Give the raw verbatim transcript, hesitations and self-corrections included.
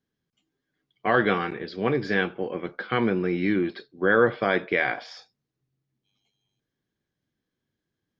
Argon is one example of a commonly used rarefied gas.